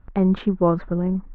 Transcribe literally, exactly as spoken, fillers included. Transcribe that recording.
And she was willing.